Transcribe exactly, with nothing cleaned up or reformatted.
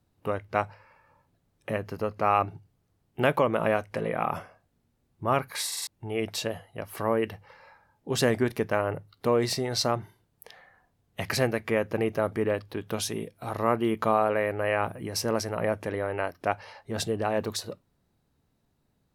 että, että tota, nämä kolme ajattelijaa, Marx, Nietzsche ja Freud, usein kytketään toisiinsa. Ehkä sen takia, että niitä on pidetty tosi radikaaleina ja, ja sellaisina ajattelijoina, että jos niiden ajatukset